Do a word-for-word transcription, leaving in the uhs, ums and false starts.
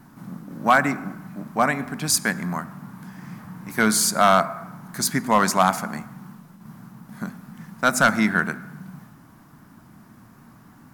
why do you, why don't you participate anymore? He goes, because uh, people always laugh at me. That's how he heard it.